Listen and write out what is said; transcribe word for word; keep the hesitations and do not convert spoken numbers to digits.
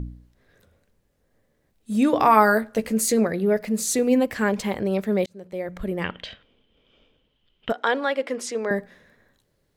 You are the consumer. You are consuming the content and the information that they are putting out. But unlike a consumer